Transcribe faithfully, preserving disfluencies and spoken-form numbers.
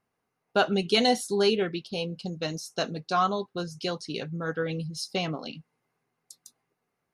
But McGinnis later became convinced that MacDonald was guilty of murdering his family.